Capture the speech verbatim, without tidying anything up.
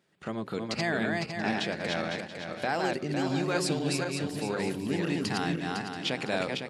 Promo code Taryn at checkout. Valid in the U S only for a limited time. Check it out.